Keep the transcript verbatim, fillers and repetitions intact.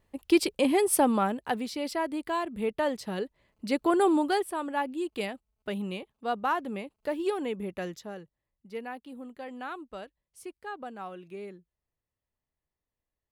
किछु एहन सम्मान आ विशेषाधिकार भेटल छल जे कोनो मुगल सम्राज्ञीकेँ पहिने वा बादमे कहियो नहि भेटल छल, जेना कि हुनकर नाम पर सिक्का बनाओल गेल।